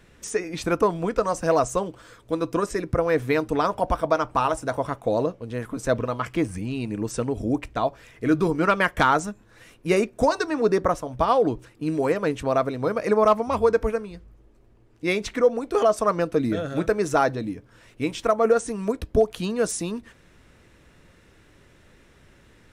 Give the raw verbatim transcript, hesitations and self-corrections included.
Estreitou muito a nossa relação quando eu trouxe ele pra um evento lá no Copacabana Palace da Coca-Cola, onde a gente conhecia a Bruna Marquezine, Luciano Huck e tal. Ele dormiu na minha casa. E aí, quando eu me mudei pra São Paulo, em Moema, a gente morava ali em Moema, ele morava uma rua depois da minha. E a gente criou muito relacionamento ali, uhum. muita amizade ali. E a gente trabalhou, assim, muito pouquinho, assim...